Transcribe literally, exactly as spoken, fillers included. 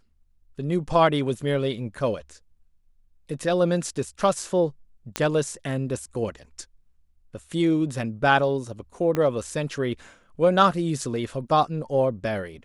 The new party was merely inchoate, its elements distrustful, jealous, and discordant. The feuds and battles of a quarter of a century were not easily forgotten or buried.